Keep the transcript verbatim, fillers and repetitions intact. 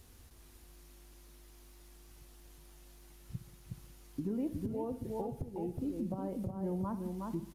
The lift was operated by pneumatic